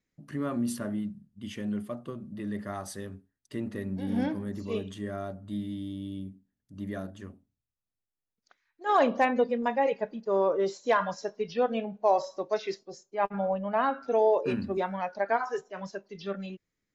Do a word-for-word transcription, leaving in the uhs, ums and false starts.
Prima mi stavi dicendo il fatto delle case, che intendi Mhm, come sì. tipologia di, di viaggio? No, intendo che magari, capito, eh, stiamo sette giorni in un posto, poi ci spostiamo in un altro e Mm. troviamo un'altra casa e stiamo sette giorni lì.